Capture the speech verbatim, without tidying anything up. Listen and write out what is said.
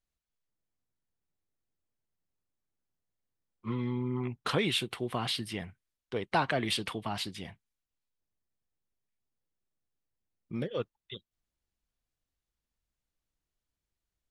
嗯，可以是突发事件，对，大概率是突发事件。没有，